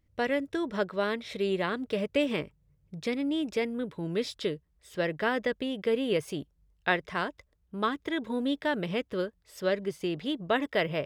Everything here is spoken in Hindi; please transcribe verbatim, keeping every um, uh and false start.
परंतु भगवान श्रीराम कहते हैं, जननी जन्मभूमिश्च स्वर्गादपि गरीयसी, अर्थात मातृभूमि का महत्व स्वर्ग से भी बढ़कर है।